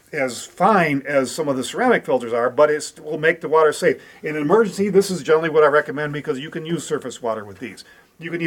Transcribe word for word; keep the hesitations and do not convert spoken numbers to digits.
as fine as some of the ceramic filters are, but it will make the water safe. In an emergency, this is generally what I recommend because you can use surface water with these. You can